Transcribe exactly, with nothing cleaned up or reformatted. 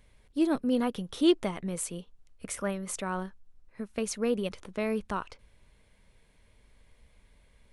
"You don't mean I can keep that, Missy?" exclaimed Estralla, her face radiant at the very thought.